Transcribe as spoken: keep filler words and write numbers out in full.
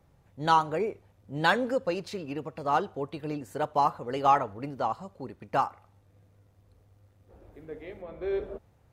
நாங்கள் நன்கு பயிற்சியில் ஈடுபட்டதால் போட்டிகளில் சிறப்பாக விளையாட முடிந்ததாக குறிப்பிட்டார். இந்த கேம் வந்து